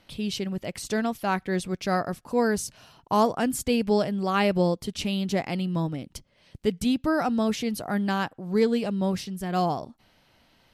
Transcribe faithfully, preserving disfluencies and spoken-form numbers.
with external factors which are, of course, all unstable and liable to change at any moment. The deeper emotions are not really emotions at all.